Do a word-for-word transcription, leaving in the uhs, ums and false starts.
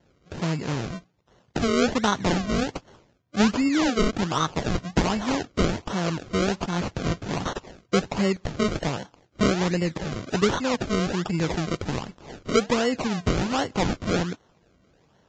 said Anne, curious about Benhart. We do know this from authors. Benhart did come world-class to plot, with code Twister for a limited time. Additional terms and conditions apply. The day to Benhart comes from